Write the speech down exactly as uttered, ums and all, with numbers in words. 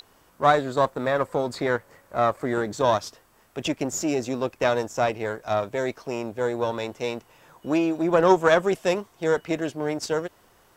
risers off the manifolds here uh, for your exhaust. But you can see as you look down inside here, uh, very clean, very well maintained. We, we went over everything here at Peters Marine Service.